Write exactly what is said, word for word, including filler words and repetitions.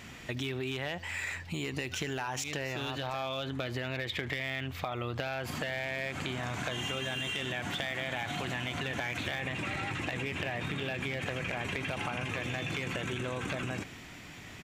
लगी हुई है। ये देखिए लास्ट है shoes house, Bajrang restaurant, falooda sac. यहाँ खजडोल जाने के लिए लेफ्ट साइड है, रायपुर जाने के लिए राइट साइड है। अभी ट्रैफिक लगी है, तभी ट्रैफिक का पालन करना चाहिए, सभी लोग करना चाहिए।